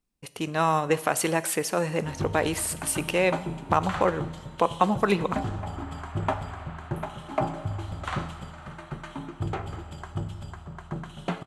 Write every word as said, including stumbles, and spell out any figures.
Destino de fácil acceso desde nuestro país. Así que vamos por, por- vamos por Lisboa.